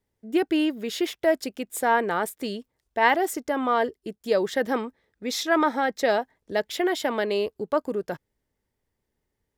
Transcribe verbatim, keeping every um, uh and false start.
यद्यपि विशिष्टचिकित्सा नास्ति, प्यारासिटमाल् इत्यौषधं विश्रमः च लक्षणशमने उपकुरुतः।